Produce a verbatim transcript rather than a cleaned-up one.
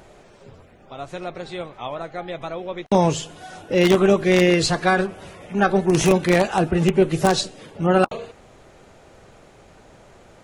Para hacer la presión, ahora cambia para Hugo Vitale. Eh, yo creo que sacar una conclusión que al principio quizás no era la...